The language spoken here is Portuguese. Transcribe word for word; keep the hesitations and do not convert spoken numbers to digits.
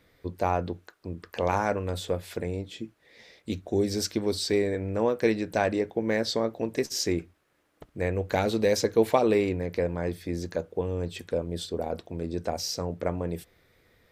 resultado claro na sua frente e coisas que você não acreditaria começam a acontecer, né? No caso dessa que eu falei, né, que é mais física quântica misturado com meditação para manifestar